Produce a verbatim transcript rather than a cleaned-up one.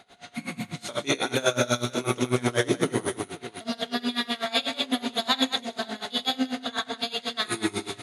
Tapi ada teman-teman yang lain itu bagaimana? Teman-teman yang lain mudah-mudahan ada lagi kan penakutnya itu nah